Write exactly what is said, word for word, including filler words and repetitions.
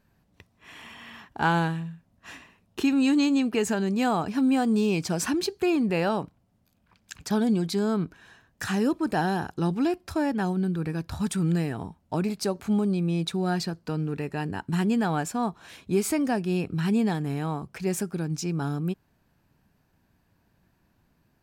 아, 김윤희님께서는요, 현미 언니, 저 삼십 대인데요. 저는 요즘 가요보다 러브레터에 나오는 노래가 더 좋네요. 어릴 적 부모님이 좋아하셨던 노래가 나, 많이 나와서 옛 생각이 많이 나네요. 그래서 그런지 마음이